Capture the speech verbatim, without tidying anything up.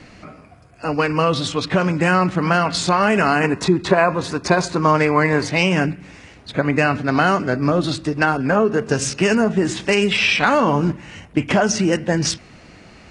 uh, when Moses was coming down from Mount Sinai, and the two tablets of the testimony were in his hand, he's coming down from the mountain, that Moses did not know that the skin of his face shone because he had been